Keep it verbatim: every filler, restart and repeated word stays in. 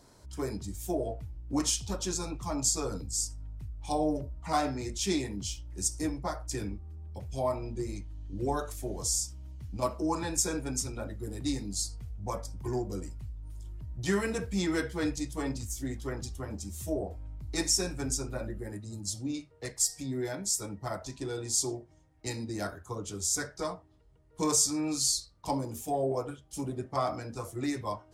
twenty-four, which touches on concerns how climate change is impacting upon the workforce, not only in Saint Vincent and the Grenadines, but globally. During the period twenty twenty-three to twenty twenty-four, in Saint Vincent and the Grenadines, we experienced, and particularly so in the agricultural sector, persons coming forward to the Department of Labor